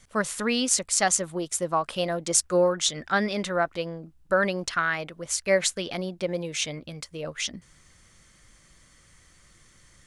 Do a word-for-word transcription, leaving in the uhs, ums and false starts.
For three successive weeks, the volcano disgorged an uninterrupting, burning tide with scarcely any diminution into the ocean.